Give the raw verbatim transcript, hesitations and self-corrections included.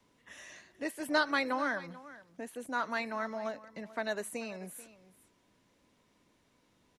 This is not my norm. This is not my normal in front of the scenes.